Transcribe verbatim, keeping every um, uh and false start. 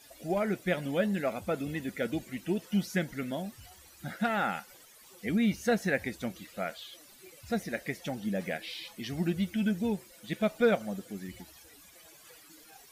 Quoi, le Père Noël ne leur a pas donné de cadeau plus tôt, tout simplement? Ah! Et oui, ça c'est la question qui fâche. Ça c'est la question qui la gâche. Et je vous le dis tout de go, j'ai pas peur moi de poser les questions.